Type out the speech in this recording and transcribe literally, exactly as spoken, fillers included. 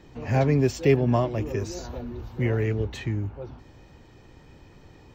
Having this stable mount like this, we are able to